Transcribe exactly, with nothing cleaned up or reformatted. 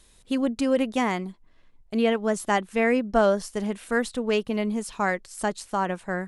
He would do it again, and yet it was that very boast that had first awakened in his heart such thought of her.